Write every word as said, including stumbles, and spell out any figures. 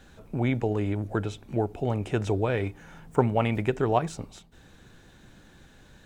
We believe we're just we're pulling kids away from wanting to get their license.